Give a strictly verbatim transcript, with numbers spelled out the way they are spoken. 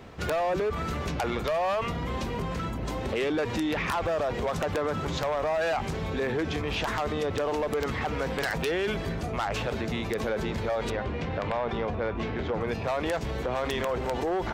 ثالث الغام هي التي حضرت وقدمت مستوى رائع لهجن الشحانية جر الله بن محمد بن عديل مع عشر دقيقة ثلاثين ثانية ثمانية وثلاثين جزء من الثانية. تهانينا والف مبروك.